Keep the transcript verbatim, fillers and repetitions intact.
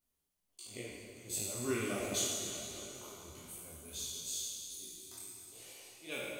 Again, listen, I really like this. You know,